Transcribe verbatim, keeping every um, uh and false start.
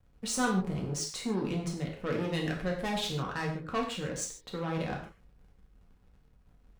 For some things too intimate for even a professional agriculturist to write of.